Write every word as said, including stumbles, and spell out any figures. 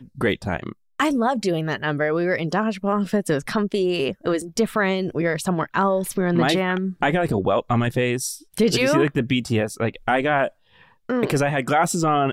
great time. I love doing that number. We were in dodgeball outfits. It was comfy. It was different. We were somewhere else. We were in the my, gym. I got like a welt on my face. Did, Did you? you see like the B T S? Like I got, mm. because I had glasses on